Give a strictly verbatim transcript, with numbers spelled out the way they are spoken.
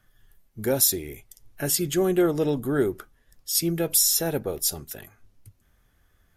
Gussie, as he joined our little group, seemed upset about something.